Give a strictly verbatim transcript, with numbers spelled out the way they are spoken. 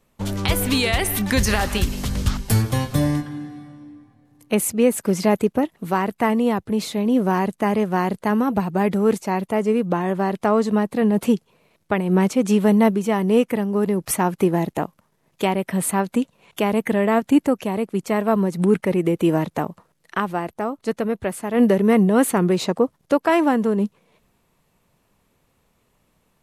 SBS Gujarati SBS Gujarati પર વાર્તાની આપણી શ્રેણી વાર્તા રે વાર્તામાં બાબા ઢોર ચારતા જેવી બાળ વાર્તાઓ જ માત્ર નથી, પણ એમાં છે જીવનના બીજા અનેક રંગોને ઉપસાવતી વાર્તાઓ. ક્યારેક હસાવતી, ક્યારેક રડાવતી, તો ક્યારેક વિચારવા મજબૂર કરી દેતી વાર્તાઓ. આ વાર્તાઓ જો તમે પ્રસારણ દરમિયાન ન સાંભળી શકો તો કાંઈ વાંધો નહીં.